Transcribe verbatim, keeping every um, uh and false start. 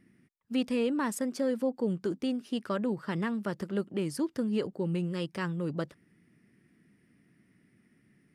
Vì thế mà sân chơi vô cùng tự tin khi có đủ khả năng và thực lực để giúp thương hiệu của mình ngày càng nổi bật.